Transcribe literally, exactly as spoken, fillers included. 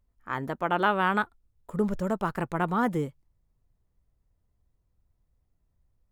அந்த படம்லாம் வேணாம். குடும்பத்தோட பாக்குற படமா அது?